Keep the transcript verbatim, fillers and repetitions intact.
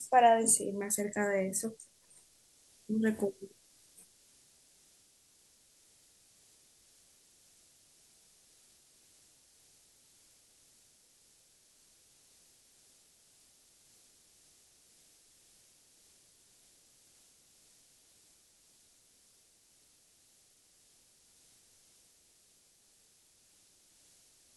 para decirme acerca de eso. No recuerdo.